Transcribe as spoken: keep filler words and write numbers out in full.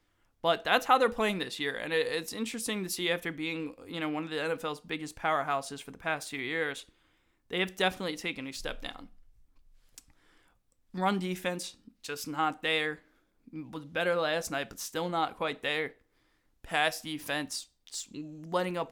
But that's how they're playing this year, and it, it's interesting to see after being, you know, one of the N F L's biggest powerhouses for the past few years, they have definitely taken a step down. Run defense, just not there. Was better last night, but still not quite there. Pass defense, letting up